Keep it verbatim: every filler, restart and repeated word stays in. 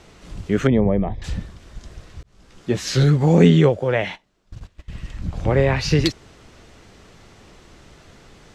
いうふうに思います。いや、すごいよ、これ。これ足、